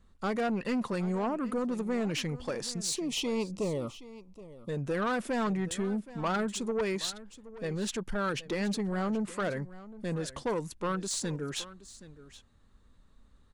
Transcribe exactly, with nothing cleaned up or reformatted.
I got an inkling you ought to go to the vanishing place and see if she ain't there. And there I found you two, mired to the waist, and Mister Parrish dancing round and fretting, and his clothes burned to cinders.